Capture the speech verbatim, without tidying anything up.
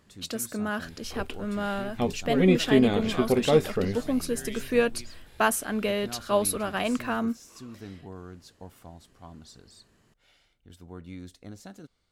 ich das gemacht. Ich habe immer Spendenbescheinigungen ausgeschickt, auf die Buchungsliste geführt, was an Geld raus oder reinkam.